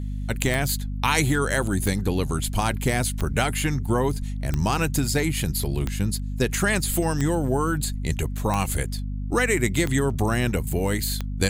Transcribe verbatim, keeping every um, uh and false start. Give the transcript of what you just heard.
Podcast, I Hear Everything delivers podcast production, growth, and monetization solutions that transform your words into profit. Ready to give your brand a voice? Then